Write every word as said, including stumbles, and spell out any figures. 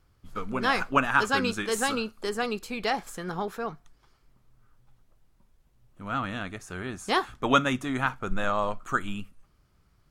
But when no, it, when it happens, there's only it's, there's only uh, there's only two deaths in the whole film. Wow, yeah, I guess there is. Yeah. But when they do happen, they are pretty